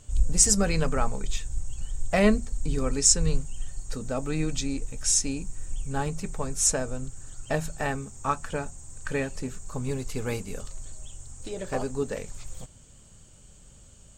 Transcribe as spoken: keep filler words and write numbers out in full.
This is Marina Abramovic, and you are listening to W G X C ninety point seven F M Accra Creative Community Radio. Beautiful. Have a good day.